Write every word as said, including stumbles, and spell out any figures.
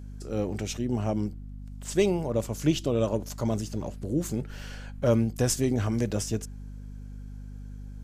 äh, unterschrieben haben, zwingen oder verpflichten, oder darauf kann man sich dann auch berufen. Ähm, deswegen haben wir das jetzt